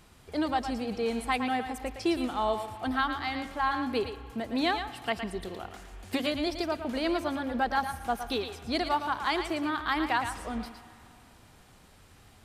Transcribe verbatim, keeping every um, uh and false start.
innovative Ideen, zeigen neue Perspektiven auf und haben einen Plan B. Mit mir sprechen Sie drüber. Wir reden nicht über Probleme, sondern über das, was geht. Jede Woche ein Thema, ein Gast und